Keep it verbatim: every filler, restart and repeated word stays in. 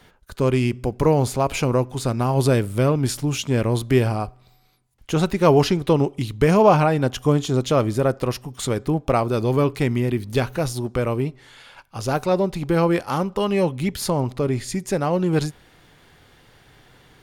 ktorý po prvom slabšom roku sa naozaj veľmi slušne rozbieha. Čo sa týka Washingtonu, ich behová hra ináč konečne začala vyzerať trošku k svetu, pravda do veľkej miery vďaka súperovi, a základom tých behov je Antonio Gibson, ktorý síce na univerzite